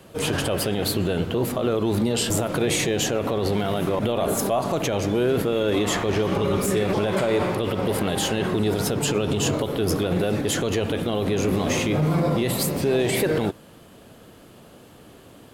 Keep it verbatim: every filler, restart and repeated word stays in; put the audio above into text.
przy kształceniu studentów, ale również w zakresie szeroko rozumianego doradztwa, chociażby w, jeśli chodzi o produkcję mleka i produktów mlecznych. Uniwersytet Przyrodniczy pod tym względem, jeśli chodzi o technologię żywności, jest świetną